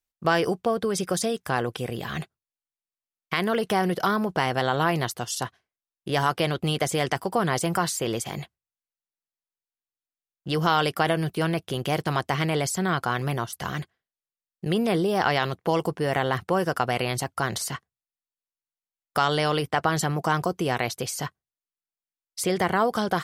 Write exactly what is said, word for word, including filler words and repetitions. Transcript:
vai uppoutuisiko seikkailukirjaan. Hän oli käynyt aamupäivällä lainastossa ja hakenut niitä sieltä kokonaisen kassillisen. Juha oli kadonnut jonnekin kertomatta hänelle sanaakaan menostaan. Minne lie ajanut polkupyörällä poikakaveriensa kanssa. Kalle oli tapansa mukaan kotiarestissa. Siltä raukalta